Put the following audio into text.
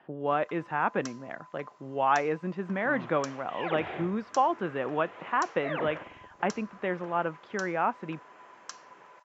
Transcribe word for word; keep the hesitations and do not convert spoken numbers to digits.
what is happening there? Like, why isn't his marriage going well? Like, whose fault is it? What happened? Like, I think that there's a lot of curiosity